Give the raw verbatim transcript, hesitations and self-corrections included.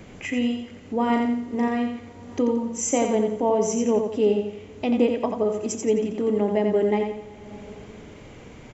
three one nine two seven four zero K and date of birth is twenty-two November